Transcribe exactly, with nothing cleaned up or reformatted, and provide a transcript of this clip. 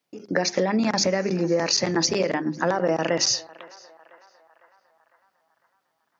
Gaztelaniaz erabili behar zen hasieran, halabeharrez.